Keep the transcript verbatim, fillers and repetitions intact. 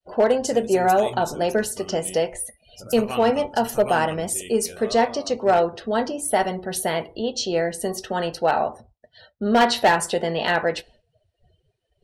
According to the Bureau of Labor Statistics, employment of phlebotomists is projected to grow twenty-seven percent each year since twenty twelve, much faster than the average